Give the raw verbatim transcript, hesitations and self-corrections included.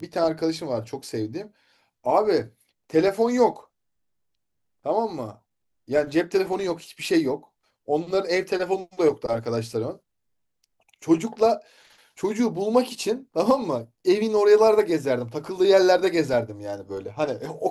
Bir tane arkadaşım var çok sevdiğim. Abi telefon yok. Tamam mı? Yani cep telefonu yok, hiçbir şey yok. Onların ev telefonu da yoktu arkadaşlarım. Çocukla çocuğu bulmak için tamam mı? Evin oralarda gezerdim. Takıldığı yerlerde gezerdim yani böyle. Hani o